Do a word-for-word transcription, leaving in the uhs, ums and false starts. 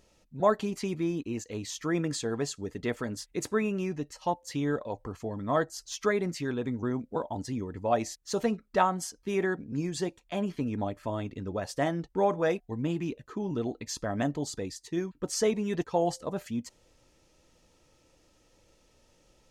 Marquee T V is a streaming service with a difference. It's bringing you the top tier of performing arts straight into your living room or onto your device. So think dance, theatre, music, anything you might find in the West End, Broadway, or maybe a cool little experimental space too, but saving you the cost of a few t-